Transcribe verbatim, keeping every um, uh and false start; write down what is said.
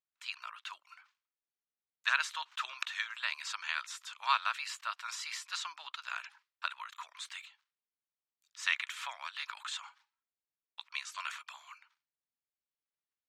tinnar och torn. Det hade stått tomt hur länge som helst och alla visste att den sista som bodde där hade varit konstig. Säkert farlig också, åtminstone för barn.